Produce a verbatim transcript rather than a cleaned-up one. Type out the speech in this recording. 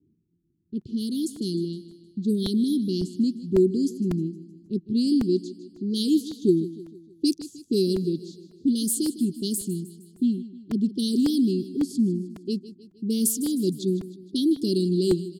ਅਠਾਰਾਂ ਸਾਲਾ ਜੋਆਨਾ ਬੈਸਨਿਕ ਡੋਡੋਸੀ ਨੇ ਅਪ੍ਰੈਲ ਵਿੱਚ ਲਾਈਵ ਸ਼ੋਅ ਫਿਕਸ ਫੇਅਰ ਵਿੱਚ ਖੁਲਾਸਾ ਕੀਤਾ ਸੀ ਕਿ ਅਧਿਕਾਰੀਆਂ ਨੇ ਉਸ ਨੂੰ ਇੱਕ ਵੇਸਵਾ ਵਜੋਂ ਕੰਮ ਕਰਨ ਲਈ